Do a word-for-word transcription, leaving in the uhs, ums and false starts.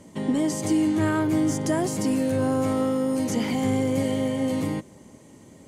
Misty mountains, dusty roads ahead.